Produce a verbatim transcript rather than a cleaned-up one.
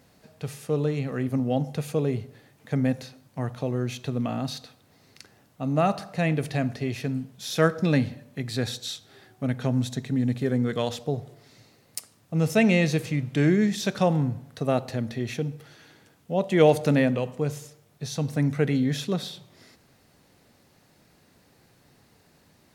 to fully or even want to fully commit our colours to the mast. And that kind of temptation certainly exists when it comes to communicating the gospel. And the thing is, if you do succumb to that temptation, what you often end up with is something pretty useless.